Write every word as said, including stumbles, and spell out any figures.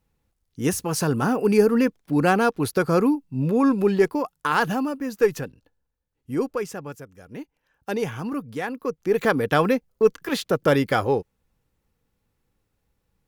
यस पसलमा उनीहरूले पुराना पुस्तकहरू मूल मूल्यको आधामा बेच्दैछन्। यो पैसा बचत गर्ने अनि हाम्रो ज्ञानको तिर्खा मेटाउने उत्कृष्ट तरिका हो।